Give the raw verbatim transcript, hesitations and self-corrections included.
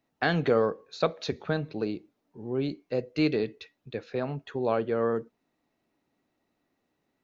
Anger subsequently re-edited the film to larger